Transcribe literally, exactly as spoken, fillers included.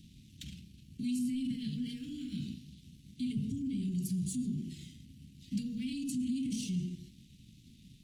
We say that Oleana ili punde ya utautua, the way to leadership.